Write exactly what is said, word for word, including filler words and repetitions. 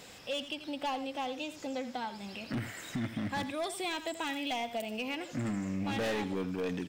एक एक निकाल निकाल के इसके अंदर डाल देंगे। हर रोज से यहाँ पे पानी लाया करेंगे, है ना? Very good very